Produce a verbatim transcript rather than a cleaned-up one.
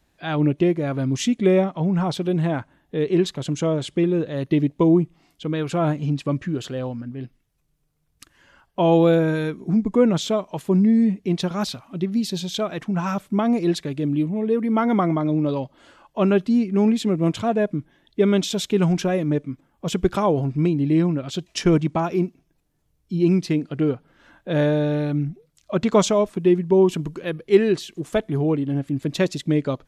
er under dække af at være musiklærer, og hun har så den her øh, elsker, som så er spillet af David Bowie, som er jo så hendes vampyrslave, om man vil. Og øh, hun begynder så at få nye interesser, og det viser sig så, at hun har haft mange elskere igennem livet. Hun har levet i mange, mange, mange hundrede år. Og når de, nogen ligesom er blevet træt af dem, jamen så skiller hun sig af med dem, og så begraver hun dem egentlig levende, og så tør de bare ind i ingenting og dør. Øh, og det går så op for David Bowie, som er ellers ufattelig hurtigt i den her film. Fantastisk make-up.